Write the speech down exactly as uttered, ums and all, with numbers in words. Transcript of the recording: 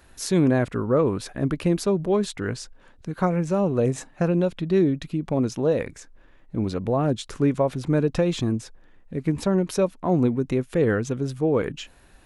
soon after rose and became so boisterous that Carrizales had enough to do to keep on his legs, and was obliged to leave off his meditations and concern himself only with the affairs of his voyage.